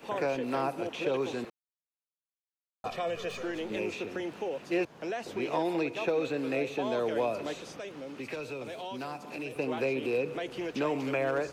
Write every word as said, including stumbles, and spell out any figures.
Not a chosen challenge the scrutiny in the Supreme Court. Is Unless we the only chosen nation there was because of not anything they did, no merit.